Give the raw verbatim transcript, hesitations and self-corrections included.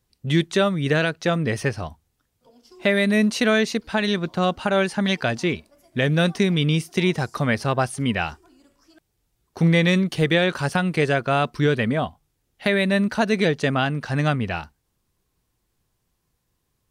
뉴 점 위다락 점 넷에서 해외는 칠월 십팔일부터 팔월 삼일까지 랩넌트 미니스트리 닷컴에서 받습니다. 국내는 개별 가상 계좌가 부여되며 해외는 카드 결제만 가능합니다.